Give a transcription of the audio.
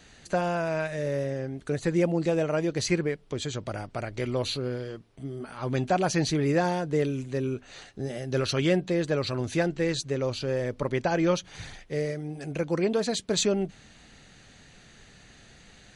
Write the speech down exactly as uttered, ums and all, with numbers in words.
Esta, eh, con este Día Mundial del Radio que sirve, pues eso, para, para que los eh, aumentar la sensibilidad del, del, de los oyentes, de los anunciantes, de los eh, propietarios, eh, recurriendo a esa expresión